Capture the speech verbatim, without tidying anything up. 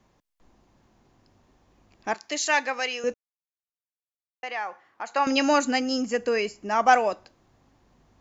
Артыша говорил и повторял. А что мне можно ниндзя, то есть наоборот?